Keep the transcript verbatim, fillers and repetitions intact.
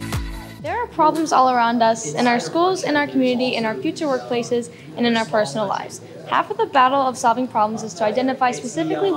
There are problems all around us, in our schools, in our community, in our future workplaces, and in our personal lives. Half of the battle of solving problems is to identify specifically